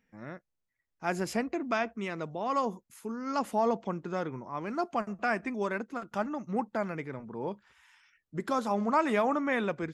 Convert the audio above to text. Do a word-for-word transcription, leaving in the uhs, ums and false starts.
As a centre back நீ அந்த பாலை ஃபுல்லா ஃபாலோ பண்ணிட்டு தான் இருக்கணும். அவன் என்ன பண்ணிட்டான், ஐ திங்க் ஒரு இடத்துல கண்ணு மூட்டான்னு நினைக்கிறேன் ப்ரோ. பிகாஸ் அவன் முன்னால எவனுமே இல்லை பெருசா.